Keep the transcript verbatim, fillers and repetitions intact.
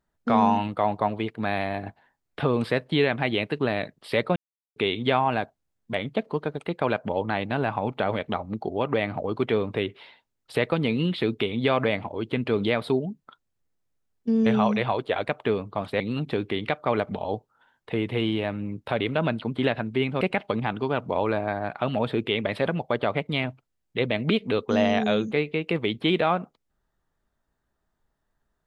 Ừ. còn còn còn việc mà thường sẽ chia ra làm hai dạng, tức là sẽ có kiện do là bản chất của cái, cái câu lạc bộ này nó là hỗ trợ hoạt động của đoàn hội của trường, thì sẽ có những sự kiện do đoàn hội trên trường giao xuống để hỗ Ừ. để hỗ trợ cấp trường, còn sẽ những sự kiện cấp câu lạc bộ thì thì ừm, thời điểm đó mình cũng chỉ là thành viên thôi. Cái cách vận hành của câu lạc bộ là ở mỗi sự kiện bạn sẽ đóng một vai trò khác nhau để bạn biết được là ở Ừ. cái cái cái vị trí đó